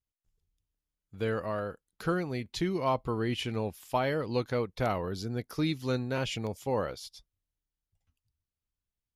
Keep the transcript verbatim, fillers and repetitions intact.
There are currently two operational fire lookout towers in the Cleveland National Forest.